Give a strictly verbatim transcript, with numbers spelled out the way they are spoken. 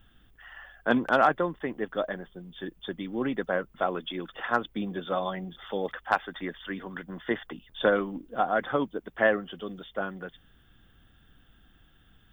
And, and I don't think they've got anything to, to be worried about. Valagil has been designed for a capacity of three hundred fifty. So I'd hope that the parents would understand that